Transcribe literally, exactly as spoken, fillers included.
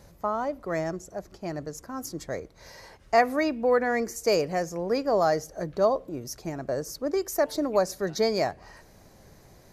five grams of cannabis concentrate. Every bordering state has legalized adult use cannabis, with the exception of West Virginia.